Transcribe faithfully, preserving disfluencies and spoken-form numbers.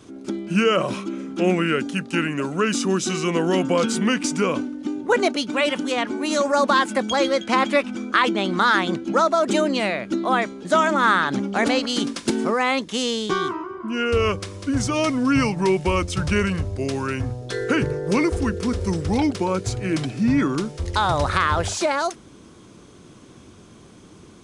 Yeah, only I keep getting the racehorses and the robots mixed up. Wouldn't it be great if we had real robots to play with, Patrick? I'd name mine Robo Junior, or Zorlon, or maybe Frankie. Yeah, these unreal robots are getting boring. Hey, what if we put the robots in here? Oh, how shall